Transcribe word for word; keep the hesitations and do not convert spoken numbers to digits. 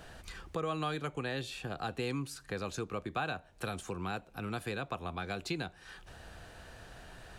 Però el noi reconeix a temps que és el seu propi pare, transformat en una fera per la maga Alchina.